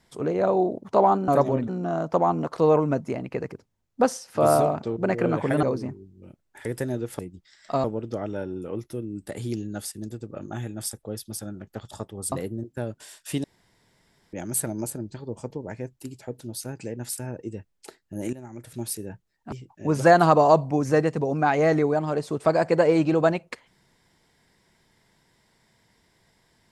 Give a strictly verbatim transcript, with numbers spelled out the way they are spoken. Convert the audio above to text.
مسؤوليه، وطبعا ربنا طبعا اقتداره المادي يعني كده كده. بس بالظبط. فربنا يكرمنا كلنا وحاجة جوازين. حاجة تانية أضيفها دي اه برضو على اللي قلته، التأهيل النفسي، إن أنت تبقى مؤهل نفسك كويس مثلا إنك تاخد خطوة زي، اه لأن أنت في ناس يعني مثلا مثلا بتاخد الخطوة وبعد كده تيجي تحط نفسها تلاقي نفسها إيه ده، أنا إيه اللي أنا عملته في نفسي ده؟ إيه آه، وازاي الواحد انا هبقى اب، وازاي دي تبقى ام عيالي، ويا نهار اسود فجاه كده ايه يجي له بانيك.